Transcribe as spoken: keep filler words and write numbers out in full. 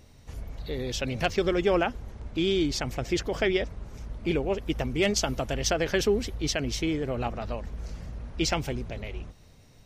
eh, San Ignacio de Loyola y San Francisco Javier, y luego y también Santa Teresa de Jesús y San Isidro Labrador y San Felipe Neri.